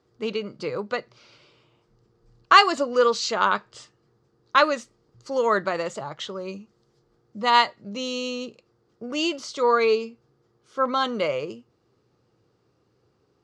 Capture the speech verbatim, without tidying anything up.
they didn't do. But I was a little shocked. I was floored by this, actually, that the lead story for Monday